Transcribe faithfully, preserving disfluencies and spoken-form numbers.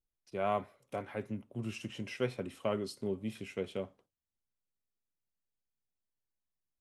Ja, dann halt ein gutes Stückchen schwächer. Die Frage ist nur, wie viel schwächer?